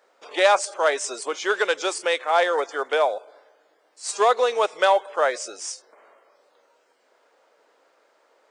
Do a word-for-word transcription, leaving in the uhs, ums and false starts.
gas prices, which you're going to just make higher with your bill. Struggling with milk prices.